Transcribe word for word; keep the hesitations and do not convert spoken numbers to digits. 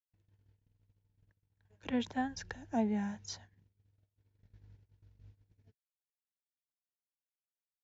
гражданская авиация